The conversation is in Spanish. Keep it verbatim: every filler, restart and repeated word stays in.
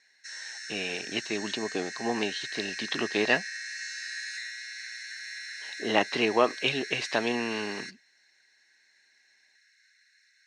Eh, y este último, que me- ¿cómo me dijiste el título que era? La tregua es, es también.